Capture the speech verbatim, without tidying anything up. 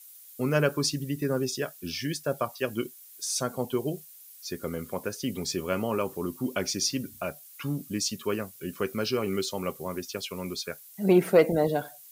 On a la possibilité d'investir juste à partir de cinquante euros. C'est quand même fantastique. Donc, c'est vraiment, là, pour le coup, accessible à tous les citoyens. Il faut être majeur, il me semble, pour investir sur Landosphère. Oui, il faut être majeur.